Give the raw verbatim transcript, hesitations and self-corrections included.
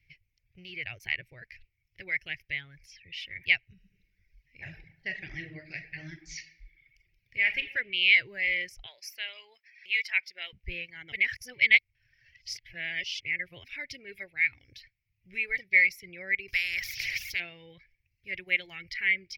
needed outside of work. The work-life balance, for sure. Yep. Yeah, definitely the work-life balance. Yeah, I think for me it was also, you talked about being on the so in it, push, wonderful, hard to move around. We were very seniority-based, so you had to wait a long time to